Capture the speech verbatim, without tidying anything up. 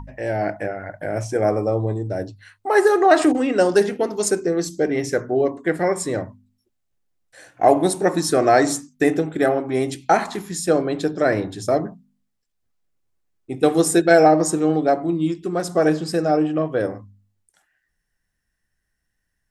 É a, é a, é a cilada da humanidade. Mas eu não acho ruim, não, desde quando você tem uma experiência boa, porque fala assim, ó. Alguns profissionais tentam criar um ambiente artificialmente atraente, sabe? Então você vai lá, você vê um lugar bonito, mas parece um cenário de novela.